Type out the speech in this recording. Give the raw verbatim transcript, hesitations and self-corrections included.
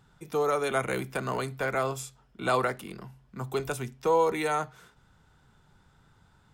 editora de la revista noventa grados, Laura Aquino. Nos cuenta su historia,